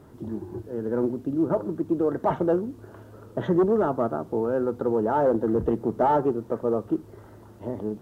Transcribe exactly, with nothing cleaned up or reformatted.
Le gran cutillo, un petito le passa da lui. E se di lui la pata, poi lo trovo là, entre le tricutacchi, tutto quello qui.